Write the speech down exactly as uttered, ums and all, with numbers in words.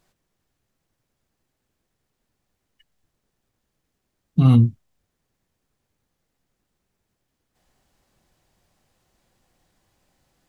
امم.